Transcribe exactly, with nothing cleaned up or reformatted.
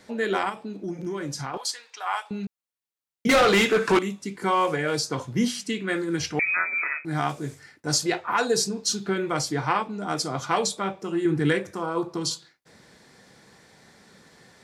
laden und nur ins Haus entladen. Hier, liebe Politiker, wäre es doch wichtig, wenn wir eine Strom haben, dass wir alles nutzen können, was wir haben, also auch Hausbatterie und Elektroautos.